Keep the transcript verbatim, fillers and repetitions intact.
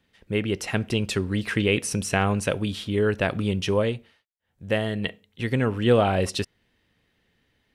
maybe attempting to recreate some sounds that we hear that we enjoy, then you're going to realize just